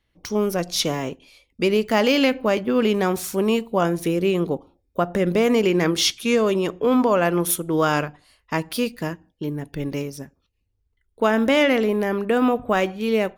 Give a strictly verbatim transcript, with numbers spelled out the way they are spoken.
Tunza chai. Birika lile kwa juu lina mfuniko wa mviringo, kwa pembeni lina mshikio wenye umbo la nusu duara. Hakika linapendeza. Kwa mbele lina mdomo kwa ajili ya